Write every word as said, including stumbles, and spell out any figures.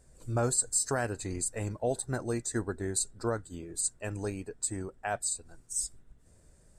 Most strategies aim ultimately to reduce drug use and lead to abstinence.